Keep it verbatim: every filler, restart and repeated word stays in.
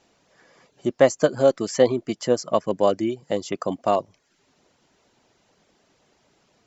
He pestered her to send him pictures of her body and she complied